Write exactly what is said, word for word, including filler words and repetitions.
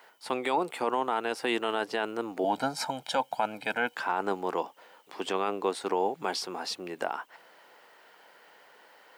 성경은 결혼 안에서 일어나지 않는 모든 성적 관계를 간음으로 부정한 것으로 말씀하십니다.